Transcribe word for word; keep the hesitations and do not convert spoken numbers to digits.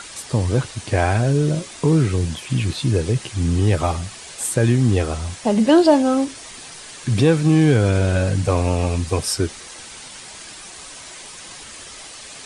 C'est en vertical. Aujourd'hui, je suis avec Mira. Salut Mira. Salut Benjamin. Bienvenue euh, dans, dans ce